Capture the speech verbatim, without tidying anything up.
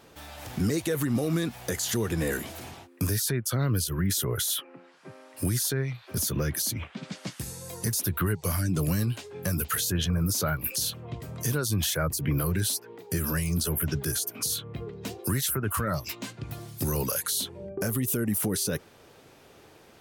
Make every moment extraordinary. They say time is a resource. We say it's a legacy. It's the grit behind the win and the precision in the silence. It doesn't shout to be noticed. It reigns over the distance. Reach for the crown. Rolex. Every thirty-four seconds.